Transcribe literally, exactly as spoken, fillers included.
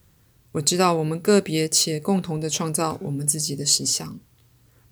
我知道我们个别且共同的创造我们自己的实相，